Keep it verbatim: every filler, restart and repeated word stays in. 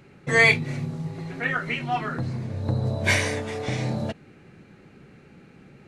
Great. Your favorite meat lovers.